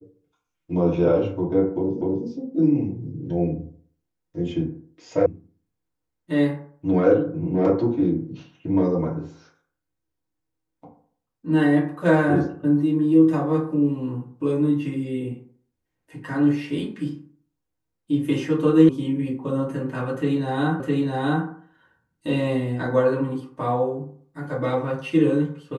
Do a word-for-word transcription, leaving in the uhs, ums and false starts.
uma viagem, qualquer coisa, sempre não, não, a gente sai. É, Não é, não é tu que, que manda mais. na época da Pois, pandemia eu tava com um plano de ficar no shape e fechou toda a equipe. Quando eu tentava treinar, treinar, é, a guarda municipal acabava tirando,